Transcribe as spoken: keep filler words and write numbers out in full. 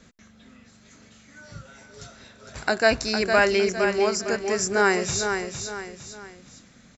а какие болезни мозга ты знаешь